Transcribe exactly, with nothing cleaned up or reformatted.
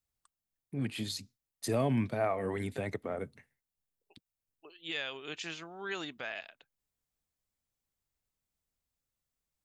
which is dumb power when you think about it. Yeah, which is really bad.